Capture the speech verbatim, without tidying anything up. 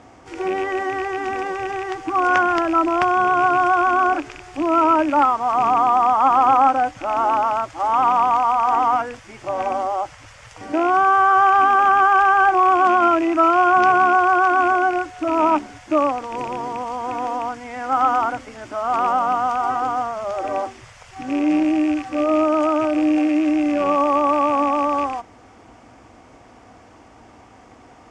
la mar, la barca palpita, canoni barca, toroni martinetaro, miseria.